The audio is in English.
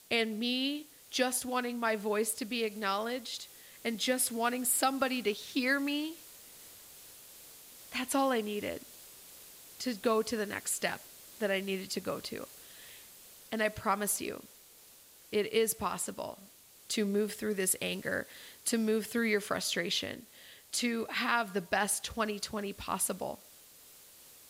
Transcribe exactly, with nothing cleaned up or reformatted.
and me just wanting my voice to be acknowledged and just wanting somebody to hear me, that's all I needed to go to the next step that I needed to go to. And I promise you, it is possible to move through this anger, to move through your frustration, to have the best twenty twenty possible.